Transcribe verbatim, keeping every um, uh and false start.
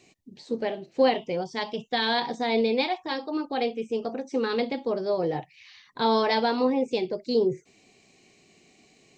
súper fuerte, o sea que estaba, o sea, en enero estaba como en cuarenta y cinco aproximadamente por dólar. Ahora vamos en ciento quince.